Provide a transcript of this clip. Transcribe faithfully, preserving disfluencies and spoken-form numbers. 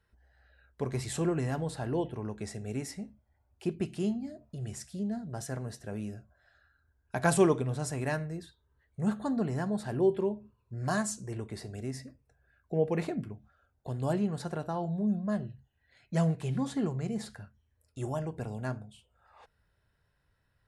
Porque si solo le damos al otro lo que se merece, qué pequeña y mezquina va a ser nuestra vida. ¿Acaso lo que nos hace grandes no es cuando le damos al otro más de lo que se merece? Como por ejemplo, cuando alguien nos ha tratado muy mal y aunque no se lo merezca, igual lo perdonamos.